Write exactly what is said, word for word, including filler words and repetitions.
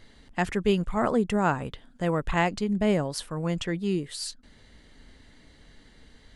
After being partly dried, they were packed in bales for winter use.